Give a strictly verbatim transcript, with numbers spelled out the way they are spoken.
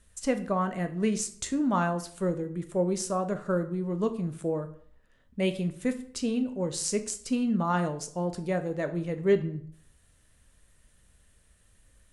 must have gone at least two miles further before we saw the herd we were looking for, making fifteen or sixteen miles altogether that we had ridden.